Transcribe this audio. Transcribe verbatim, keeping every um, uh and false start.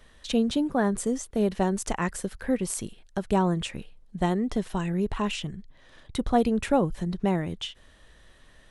Exchanging glances, they advanced to acts of courtesy, of gallantry, then to fiery passion, to plighting troth and marriage.